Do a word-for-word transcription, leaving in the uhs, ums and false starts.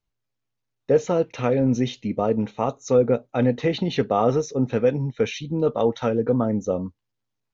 Deshalb teilen sich die beiden Fahrzeuge eine technische Basis und verwenden verschiedene Bauteile gemeinsam.